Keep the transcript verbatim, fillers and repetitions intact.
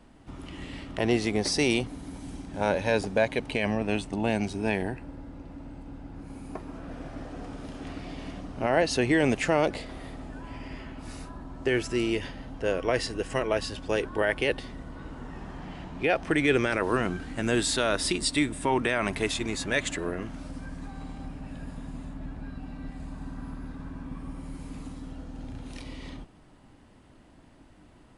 And as you can see, uh, it has the backup camera. There's the lens there. Alright, so here in the trunk, there's the the license, the front license plate bracket. You got a pretty good amount of room, and those uh, seats do fold down in case you need some extra room.